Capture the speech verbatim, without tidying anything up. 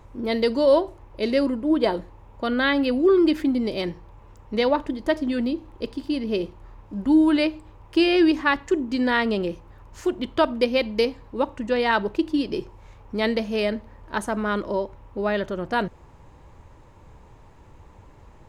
ñande goo e lewru duuƴal ko nangue wulngue findini en nde waktuji tati joni e kikiɗe he duule keewi ha cuddi nangue nge fuɗɗi tobde hedde waktu joyaabo kikiɗe ñande hen asaman o waylotono tan